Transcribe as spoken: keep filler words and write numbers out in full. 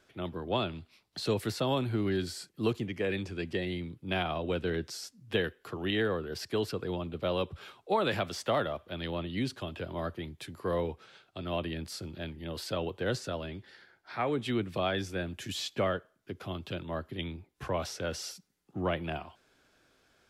number one. So for someone who is looking to get into the game now, whether it's their career or their skill set they want to develop, or they have a startup and they want to use content marketing to grow an audience and, and you know, sell what they're selling, how would you advise them to start the content marketing process right now?